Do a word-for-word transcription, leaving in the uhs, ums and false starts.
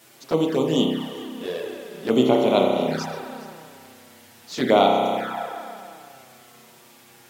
人々に呼びかけられていました。主が